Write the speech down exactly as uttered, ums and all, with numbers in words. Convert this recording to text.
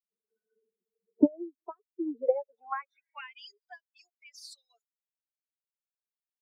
com um impacto indireto de mais de quarenta mil pessoas